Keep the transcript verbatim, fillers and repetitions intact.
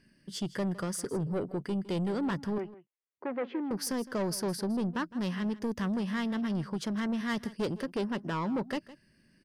Chỉ cần có sự ủng hộ của kinh tế nữa mà thôi. Cùng với chuyên mục soi cầu sổ số miền Bắc ngày hai mươi tư tháng mười hai năm hai nghìn không trăm hai mươi hai thực hiện các kế hoạch đó một cách